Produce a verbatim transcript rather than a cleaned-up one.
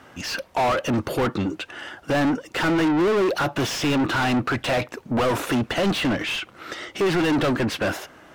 are important, then can they really at the same time protect wealthy pensioners? Here's William Duncan Smith.